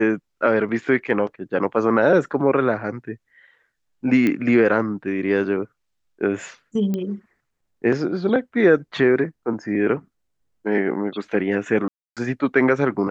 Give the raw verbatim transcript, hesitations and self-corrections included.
eh, haber visto de que no, que ya no pasó nada, es como relajante, li- liberante, diría yo. Es, Sí. es, es una actividad chévere, considero. Me, me gustaría hacerlo. No sé si tú tengas alguna